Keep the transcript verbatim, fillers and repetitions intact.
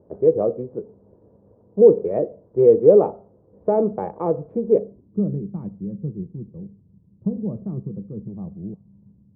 协调机制，目前解决了三百二十七件各类大企业涉水诉求。通过上述的个性化服务，